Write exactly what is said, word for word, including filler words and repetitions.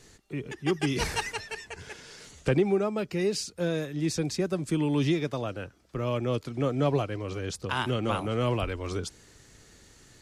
Iupi. Tenim un home que és eh, llicenciat en Filologia Catalana, però no, no, no hablaremos de esto. Ah, no, no, no, no hablaremos de esto.